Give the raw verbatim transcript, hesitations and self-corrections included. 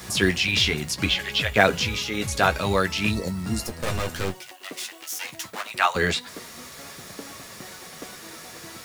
sponsor G-Shades. Be sure to check out G shades dot org and use the promo code. Save twenty dollars